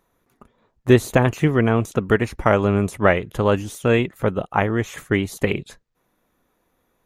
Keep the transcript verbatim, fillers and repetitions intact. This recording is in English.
This statute renounced the British Parliament's right to legislate for the Irish Free State.